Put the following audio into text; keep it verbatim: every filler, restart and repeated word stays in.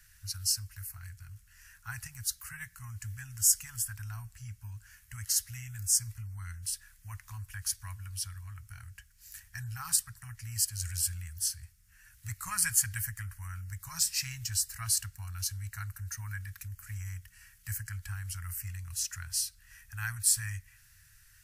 and simplify them. I think it's critical to build the skills that allow people to explain in simple words what complex problems are all about. And last but not least is resiliency. Because it's a difficult world, because change is thrust upon us and we can't control it, it can create difficult times or a feeling of stress. And I would say